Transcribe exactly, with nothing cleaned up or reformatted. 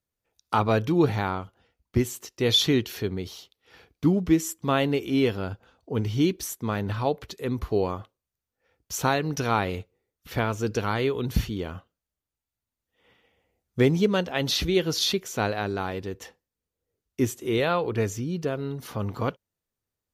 Aber du, Herr, bist der Schild für mich. Du bist meine Ehre und hebst mein Haupt empor. Psalm drei, Verse drei und vier. Wenn jemand ein schweres Schicksal erleidet, ist er oder sie dann von Gott